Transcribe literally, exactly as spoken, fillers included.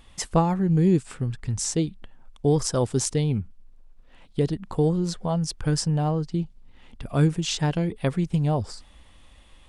is far removed from conceit or self-esteem, yet it causes one's personality to overshadow everything else.